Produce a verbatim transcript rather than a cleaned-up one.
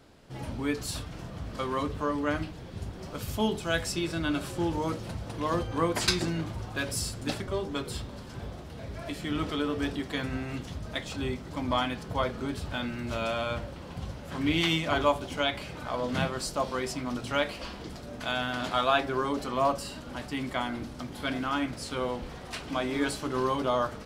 with a road program. A full track season and a full road, road, road season, that's difficult, but if you look a little bit you can actually combine it quite good. And uh, for me, I love the track. I will never stop racing on the track. Uh, I like the road a lot. I think I'm, I'm twenty-nine, so my years for the road are